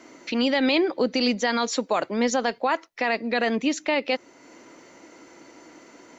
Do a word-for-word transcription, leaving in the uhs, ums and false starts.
Definidament utilitzant el suport més adequat que garantisca aquest